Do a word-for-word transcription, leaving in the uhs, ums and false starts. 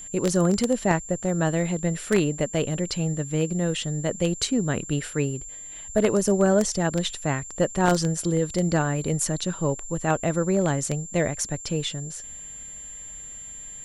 It was owing to the fact that their mother had been freed that they entertained the vague notion that they too might be freed, but it was a well-established fact that thousands lived and died in such a hope without ever realizing their expectations.